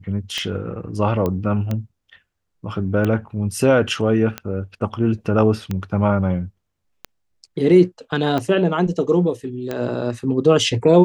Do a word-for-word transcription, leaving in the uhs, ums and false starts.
ما كانتش آه، ظاهرة قدامهم، واخد بالك، ونساعد شوية في في تقليل التلوث في مجتمعنا يعني. يا ريت. انا فعلا عندي تجربه في ال- في موضوع الشكاوى.